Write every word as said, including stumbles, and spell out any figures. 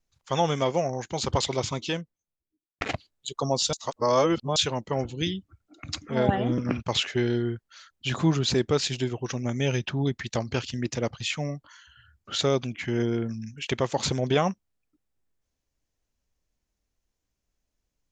Enfin non, même avant, hein, je pense à partir de la cinquième, j'ai commencé à partir un peu en vrille. Euh, Ouais. parce que du coup, je savais pas si je devais rejoindre ma mère et tout. Et puis, t'as mon père qui me mettait la pression, tout ça. Donc, euh, j'étais pas forcément bien.